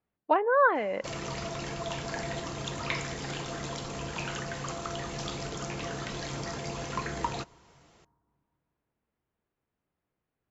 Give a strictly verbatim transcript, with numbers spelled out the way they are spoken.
Why not?